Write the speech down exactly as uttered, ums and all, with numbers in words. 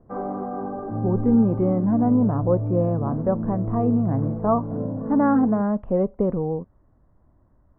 모든 일은 하나님 아버지의 완벽한 타이밍 안에서 하나하나 계획대로